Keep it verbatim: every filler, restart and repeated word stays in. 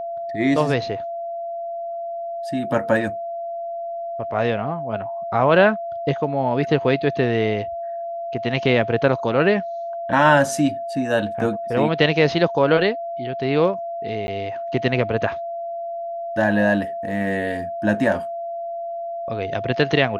Sí, sí, Dos sí, veces. sí, parpadeo. Parpadeo, ¿no? Bueno, ahora es como, ¿viste el jueguito este de que tenés que apretar los colores? Ah, sí, sí, dale, Ah, tengo que pero vos me seguir. tenés que decir los colores y yo te digo eh, qué tenés que apretar. Dale, dale. Eh, plateado. Ok, apreté el triángulo.